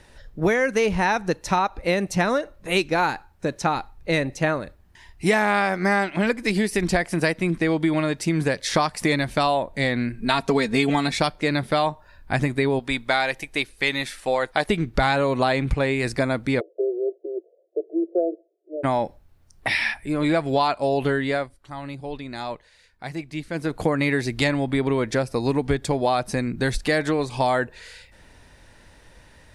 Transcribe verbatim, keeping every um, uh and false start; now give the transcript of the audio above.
Where they have the top end talent, they got the top end talent. Yeah, man. When I look at the Houston Texans, I think they will be one of the teams that shocks the N F L in not the way they want to shock the N F L. I think they will be bad. I think they finish fourth. I think battle line play is going to be a big issue. You know, you know, you have Watt older, you have Clowney holding out. I think defensive coordinators, again, will be able to adjust a little bit to Watson. Their schedule is hard.